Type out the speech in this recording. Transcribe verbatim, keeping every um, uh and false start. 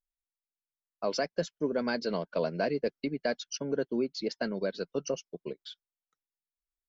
Els actes programats en el calendari d'activitats són gratuïts i estan oberts a tots els públics.